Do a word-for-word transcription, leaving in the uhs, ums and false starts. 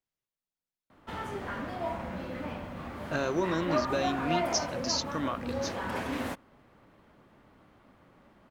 A woman is buying meat at the supermarket.